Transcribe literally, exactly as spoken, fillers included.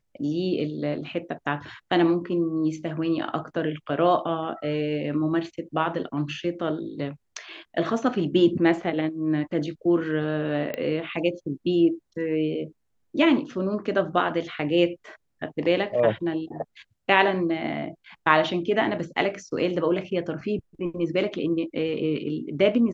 للحته بتاعته. فانا ممكن يستهويني اكتر القراءه، آه، ممارسه بعض الانشطه ال- الخاصه في البيت، مثلا كديكور، آه، آه، حاجات في البيت، آه، يعني فنون كده في بعض الحاجات. خدت بالك؟ اه. فاحنا ال- فعلا، آه، علشان كده انا بسالك السؤال ده، بقول لك هي ترفيه بالنسبه لك، لان آه، آه، ده بالنسبه